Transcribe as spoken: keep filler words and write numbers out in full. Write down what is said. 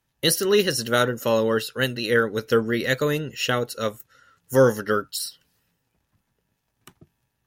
Instantly his devoted followers rent the air with their re-echoing shouts of "Vorwdrts".